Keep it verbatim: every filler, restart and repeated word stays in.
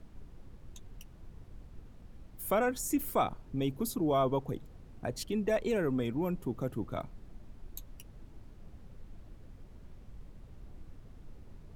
Farar siffa mai kusurwa bakwai a cikin da'irar mai ruwan toka-toka.